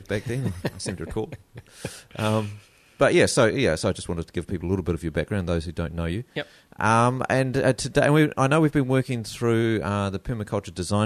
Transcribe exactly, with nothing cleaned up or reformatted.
back then. I seem to recall. Um, but yeah, so yeah, so I just wanted to give people a little bit of your background, those who don't know you. Yep. Um, and uh, today, we, I know we've been working through uh, the permaculture design